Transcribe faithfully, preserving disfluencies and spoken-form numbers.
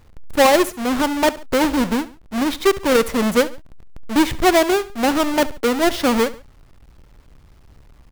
ফয়েজ মোহাম্মদ তৌহিদি নিশ্চিত করেছেন যে বিস্ফোরণে মোহাম্মদ ওমর সহ